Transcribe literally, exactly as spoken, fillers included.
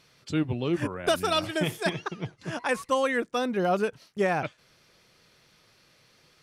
Tuba Luba around. That's what know? I was going to say. I stole your thunder. I was just, yeah.